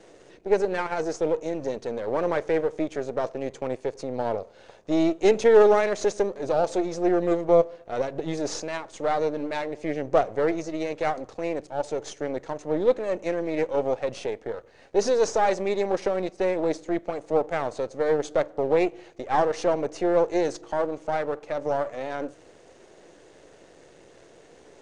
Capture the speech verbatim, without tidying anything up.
because it now has this little indent in there. One of my favorite features about the new twenty fifteen model. The interior liner system is also easily removable. Uh, that uses snaps rather than Magnifusion, but very easy to yank out and clean. It's also extremely comfortable. You're looking at an intermediate oval head shape here. This is a size medium we're showing you today. It weighs three point four pounds, so it's a very respectable weight. The outer shell material is carbon fiber, Kevlar, and